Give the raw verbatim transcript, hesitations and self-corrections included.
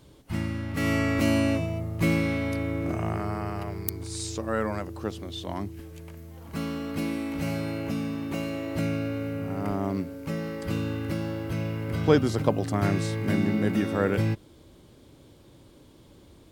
Um, sorry, I don't have a Christmas song. Um, played this a couple times. Maybe, maybe you've heard it.